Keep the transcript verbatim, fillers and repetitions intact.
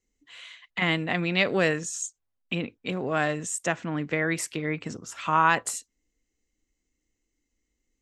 And I mean, it was, it, it was definitely very scary because it was hot.